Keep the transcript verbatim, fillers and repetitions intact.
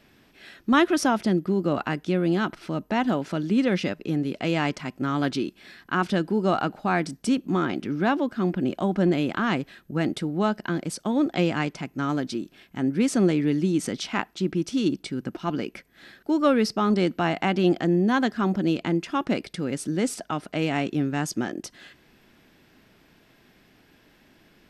Microsoft and Google are gearing up for a battle for leadership in the A I technology. After Google acquired DeepMind, rival company OpenAI went to work on its own A I technology and recently released ChatGPT to the public. Google responded by adding another company, Anthropic, to its list of A I investment.